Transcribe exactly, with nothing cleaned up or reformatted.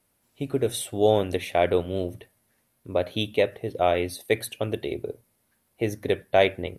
He could have sworn the shadow moved, but he kept his eyes fixed on the table, his grip tightening.